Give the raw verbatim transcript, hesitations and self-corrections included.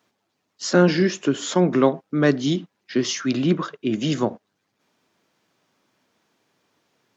Saint-Just sanglant m'a dit : je suis libre et vivant.